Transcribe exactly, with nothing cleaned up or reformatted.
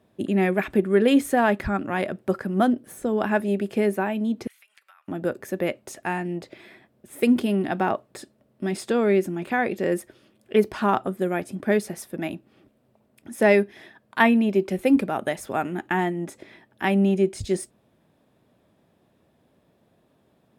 you know, rapid releaser. I can't write a book a month or what have you, because I need to think about my books a bit, and thinking about my stories and my characters is part of the writing process for me. So I needed to think about this one, and I needed to just